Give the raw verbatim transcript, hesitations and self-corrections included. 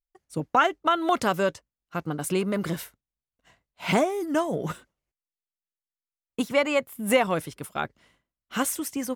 Sobald man Mutter wird, hat man das Leben im Griff. Hell no. Ich werde jetzt sehr häufig gefragt, hast du es dir so